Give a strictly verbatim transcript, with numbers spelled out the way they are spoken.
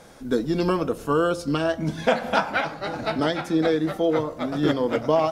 The, you remember the first Mac, nineteen eighty-four, you know, the box.